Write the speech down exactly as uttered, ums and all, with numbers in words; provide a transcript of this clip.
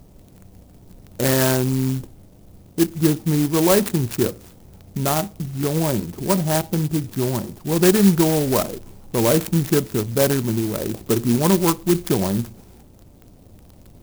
And it gives me relationships, not joins. What happened to joins? Well, they didn't go away. Relationships are better in many ways, but if you want to work with joins,